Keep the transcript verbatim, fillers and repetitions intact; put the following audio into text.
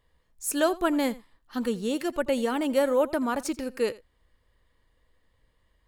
Slow பண்ணு, அங்க ஏகப்பட்ட யானைங்க ரோட்ட மறைச்சிட்டு இருக்கு.